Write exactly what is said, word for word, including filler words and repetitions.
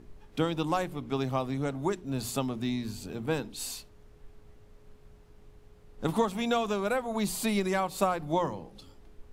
during the life of Billie Holiday, who had witnessed some of these events. And of course, we know that whatever we see in the outside world,